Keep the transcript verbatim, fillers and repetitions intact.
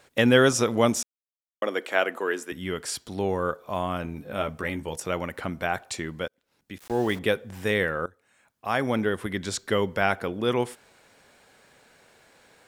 And there is a, once one of the categories that you explore on uh, BrainVolts that I want to come back to. But before we get there, I wonder if we could just go back a little